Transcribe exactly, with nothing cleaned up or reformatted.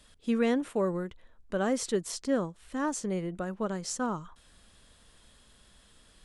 He ran forward, but I stood still, fascinated by what I saw.